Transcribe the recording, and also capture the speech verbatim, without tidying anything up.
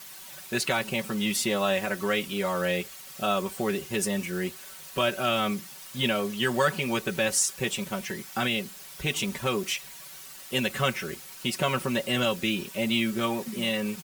This guy came from U C L A, had a great E R A uh, before the, his injury. But, um, you know, you're working with the best pitching country. I mean, pitching coach in the country. He's coming from the M L B, and you go in